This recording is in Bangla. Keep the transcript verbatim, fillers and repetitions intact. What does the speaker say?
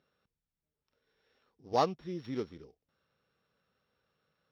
one three zero zero